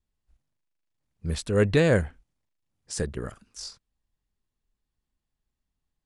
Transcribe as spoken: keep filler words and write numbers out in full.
"Mister Adair," said Durrance.